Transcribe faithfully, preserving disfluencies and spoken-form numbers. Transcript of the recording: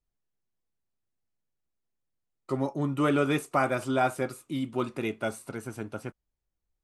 Como un duelo de espadas, láseres y volteretas trescientos sesenta.